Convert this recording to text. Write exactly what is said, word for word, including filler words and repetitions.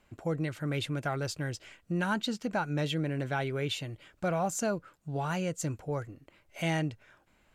important information with our listeners, not just about measurement and evaluation, but also why it's important. And